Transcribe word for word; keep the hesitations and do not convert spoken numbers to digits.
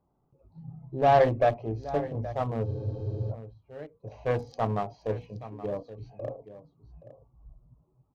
Larry Becky's second summer was the first summer session for girls was held.